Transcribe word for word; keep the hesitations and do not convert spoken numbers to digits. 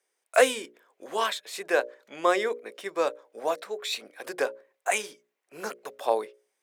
ꯑꯩ ꯋꯥꯁ ꯑꯁꯤꯗ ꯃꯥꯌꯣꯛꯅꯈꯤꯕ ꯋꯥꯊꯣꯛꯁꯤꯡ ꯑꯗꯨꯗ ꯑꯩ ꯉꯛꯄ ꯐꯥꯎꯏ꯫